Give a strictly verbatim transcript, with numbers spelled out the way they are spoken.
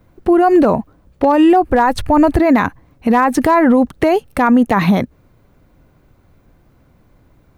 ᱯᱩᱨᱚᱢ ᱫᱚ ᱯᱚᱞᱞᱚᱵᱽ ᱨᱟᱡᱽᱯᱚᱱᱚᱛ ᱨᱮᱱᱟᱜ ᱨᱟᱡᱽᱜᱟᱲ ᱨᱩᱯ ᱛᱮᱭ ᱠᱟᱹᱢᱤ ᱛᱟᱦᱮᱸᱫ ᱾